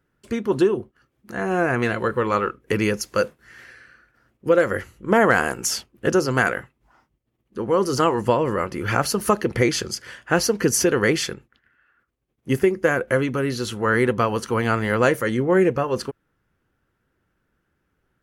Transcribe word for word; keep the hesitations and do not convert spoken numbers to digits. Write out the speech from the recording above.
People do. Eh, I mean, I work with a lot of idiots, but whatever. Morons. It doesn't matter. The world does not revolve around you. Have some fucking patience. Have some consideration. You think that everybody's just worried about what's going on in your life? Are you worried about what's going on?